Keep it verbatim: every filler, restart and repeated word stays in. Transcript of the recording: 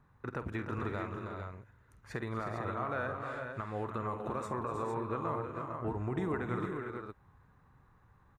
தப்பிச்சுக்கிட்டு இருந்திருக்காங்க. சரிங்களா? அதனால் நம்ம ஒருத்தவங்க குறை சொல்கிறதோ இதெல்லாம் ஒரு முடிவு எடுக்கிறது